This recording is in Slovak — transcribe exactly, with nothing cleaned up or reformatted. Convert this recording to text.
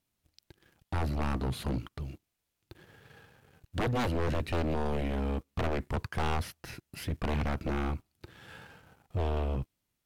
A zvládol som tu. Dodnes môžete môj prvý podcast si prehrať na uh,